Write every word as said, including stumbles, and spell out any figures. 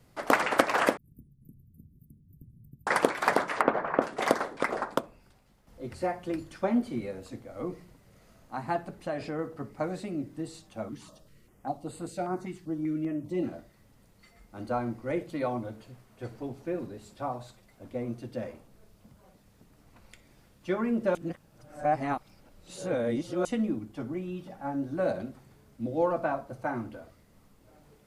Exactly twenty years ago, I had the pleasure of proposing this toast at the Society's reunion dinner, and I'm greatly honoured to fulfil this task again today. During the Sir, you continued to read and learn more about the founder.